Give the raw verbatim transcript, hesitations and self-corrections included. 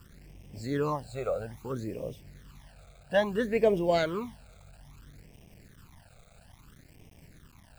zero, zero, then four zeros. Then this becomes one.